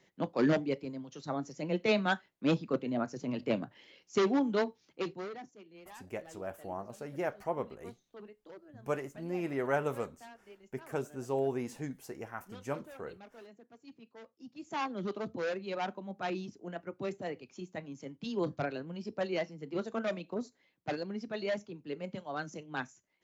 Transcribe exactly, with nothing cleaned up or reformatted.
¿no? Colombia tiene muchos avances en el tema, México tiene avances en el tema. Segundo, el poder acelerar to get to F one. I say, yeah, probably, but it's nearly irrelevant because there's all these hoops that you have to jump through. Y quizás nosotros poder llevar como país una propuesta de que existan incentivos para las municipalidades, incentivos económicos para las municipalidades que implementen o avancen más